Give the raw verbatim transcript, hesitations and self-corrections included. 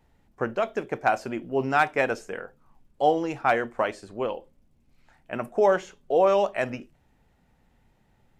Productive capacity will not get us there. Only higher prices will. And of course, oil and the